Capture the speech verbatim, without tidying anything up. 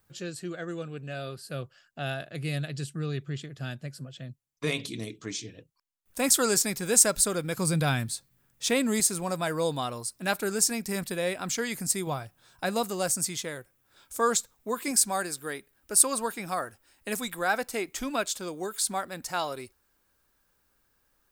coaches who everyone would know. So uh, again, I just really appreciate your time. Thanks so much, Shane. Thank you, Nate. Appreciate it. Thanks for listening to this episode of Mickles and Dimes. Shane Reese is one of my role models, and after listening to him today, I'm sure you can see why. I love the lessons he shared. First, working smart is great, but so is working hard. And if we gravitate too much to the work smart mentality,